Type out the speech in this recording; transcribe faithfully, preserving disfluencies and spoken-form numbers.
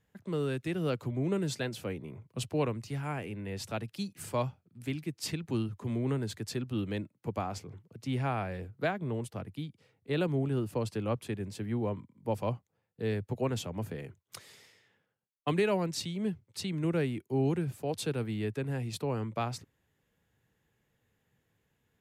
med det, der hedder Kommunernes Landsforening, og spurgt, om de har en strategi for, hvilke tilbud kommunerne skal tilbyde mænd på barsel. Og de har øh, hverken nogen strategi eller mulighed for at stille op til et interview om, hvorfor, øh, på grund af sommerferie. Om lidt over en time, ti minutter i otte, fortsætter vi øh, den her historie om barsel.